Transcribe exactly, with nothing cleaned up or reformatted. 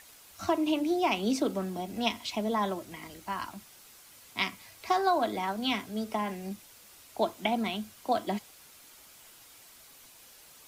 คอนเทนต์ที่ใหญ่ที่สุดบนเว็บเนี่ยใช้เวลาโหลดนานหรือเปล่าอ่ะถ้าโหลดแล้วเนี่ยมีการกดได้ไหมกดแล้ว